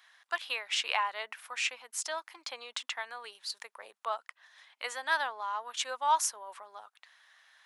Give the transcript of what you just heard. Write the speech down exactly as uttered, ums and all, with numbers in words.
But here, she added, for she had still continued to turn the leaves of the great book, is another law which you have also overlooked.